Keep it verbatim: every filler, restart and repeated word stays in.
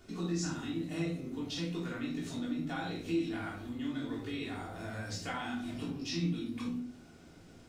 L'ecodesign è un concetto veramente fondamentale che l'Unione Europea eh, sta introducendo in tutti